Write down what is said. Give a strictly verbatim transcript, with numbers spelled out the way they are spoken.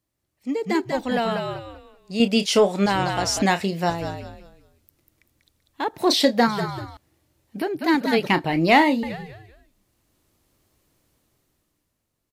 V'neda porla, yedi giornar as n'arrivai. Approchedan, v'm tindre campagnai.